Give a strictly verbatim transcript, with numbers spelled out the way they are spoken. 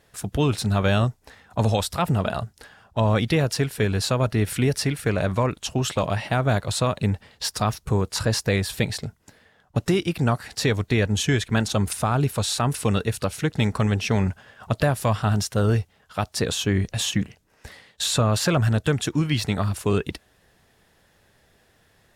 forbrydelsen har været, og hvor hård straffen har været. Og i det her tilfælde, så var det flere tilfælde af vold, trusler og hærværk, og så en straf på tres dages fængsel. Og det er ikke nok til at vurdere den syriske mand som farlig for samfundet efter flygtningekonventionen, og derfor har han stadig ret til at søge asyl. Så selvom han er dømt til udvisning og har fået et